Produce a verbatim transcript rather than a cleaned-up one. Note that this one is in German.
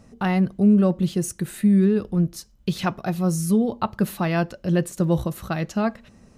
ein unglaubliches Gefühl und ich habe einfach so abgefeiert letzte Woche Freitag.